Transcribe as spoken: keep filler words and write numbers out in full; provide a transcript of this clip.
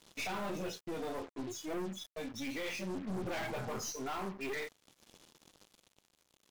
tant la gestió de les funcions exigeixen un tracte personal directe